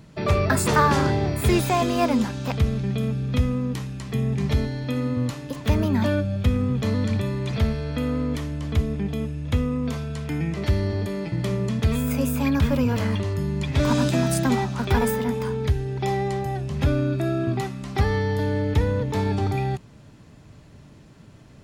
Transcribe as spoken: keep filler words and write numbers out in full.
明日彗星見えるんだって。行ってみない？彗星の降る夜、この気持ちともお別れするんだ。